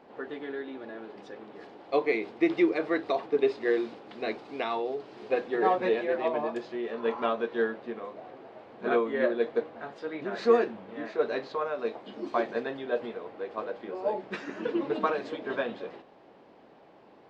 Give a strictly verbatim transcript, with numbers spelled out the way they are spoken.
Particularly when I was in second year. Okay, did you ever talk to this girl like now that you're now in that the entertainment industry and like now that you're, you know, hello, you're like the... Actually, you should, yeah. you should. I just wanna like find, and then you let me know like how that feels like. It's parang sweet revenge. Eh?